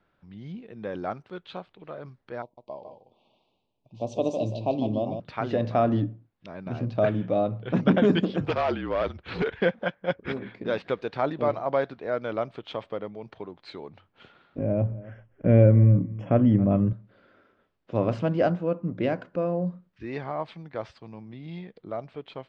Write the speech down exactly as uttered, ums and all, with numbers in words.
Mie in der Landwirtschaft oder im Bergbau? Was war das? Ein Taliban? Nicht ein Taliban. Tali, Nein, nicht ein nein. Taliban. Nein, nicht ein Taliban. Ja, Okay. ich glaube, der Taliban So. arbeitet eher in der Landwirtschaft bei der Mondproduktion. Ja. Ähm, Taliban. Boah, was waren die Antworten? Bergbau? Seehafen, Gastronomie, Landwirtschaft